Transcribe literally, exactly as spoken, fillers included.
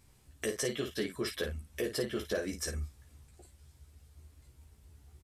Ez zaituzte ikusten, ez zaituzte aditzen.